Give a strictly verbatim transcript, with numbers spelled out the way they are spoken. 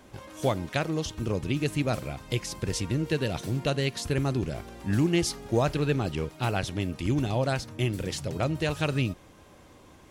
Juan Carlos Rodríguez Ibarra, expresidente de la Junta de Extremadura. Lunes cuatro de mayo a las veintiuna horas en Restaurante Al Jardín.